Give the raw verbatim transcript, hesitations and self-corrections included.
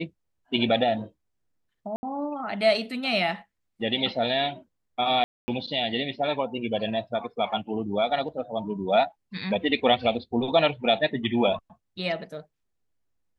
tinggi badan. Oh, ada itunya ya? Jadi misalnya uh, rumusnya. Jadi misalnya kalau tinggi badannya seratus delapan puluh dua, kan aku seratus delapan puluh dua, mm-hmm. berarti dikurang seratus sepuluh kan harus beratnya tujuh puluh dua. Iya, betul.